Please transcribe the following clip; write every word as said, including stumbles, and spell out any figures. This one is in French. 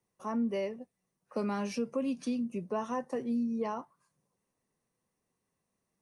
Ramdev comme un jeu politique du Bharatiya